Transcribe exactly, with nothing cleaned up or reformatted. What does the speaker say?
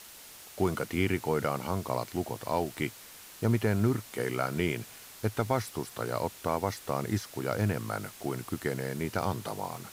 Kuinka tiirikoidaan hankalat lukot auki ja miten nyrkkeillään niin, että vastustaja ottaa vastaan iskuja enemmän kuin kykenee niitä antamaan.